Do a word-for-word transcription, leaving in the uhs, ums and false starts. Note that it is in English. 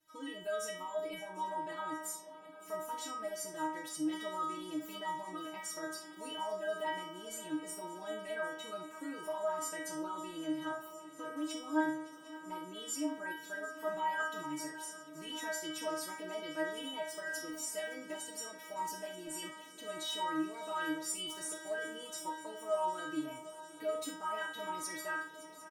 including those involved in hormonal balance. From functional medicine doctors to mental well-being and female hormone experts, we all know that magnesium is the one mineral to improve all aspects of well-being and health. But which one? Magnesium Breakthrough from Bioptimizers, the trusted choice recommended by leading experts with seven best-absorbed forms of magnesium to ensure your body receives the support it needs for overall well-being. Go to bioptimizers dot com.